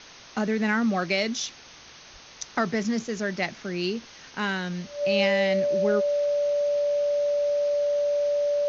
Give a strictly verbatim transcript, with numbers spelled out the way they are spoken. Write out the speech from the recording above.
other than our mortgage. Our businesses are debt free. Um, and we're